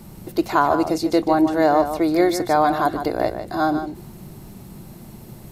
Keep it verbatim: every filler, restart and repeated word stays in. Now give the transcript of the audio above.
fifty cal because you did one drill three years ago on how to do it. Um,